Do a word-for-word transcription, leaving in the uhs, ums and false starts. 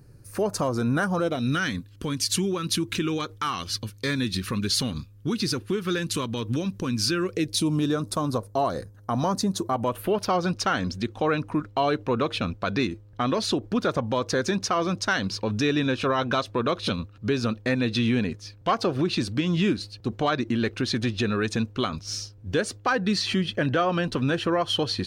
four thousand nine hundred nine point two one two kilowatt hours of energy from the sun, which is equivalent to about one point zero eight two million tons of oil, amounting to about four thousand times the current crude oil production per day, and also put at about thirteen thousand times of daily natural gas production based on energy unit, part of which is being used to power the electricity generating plants. Despite this huge endowment of natural sources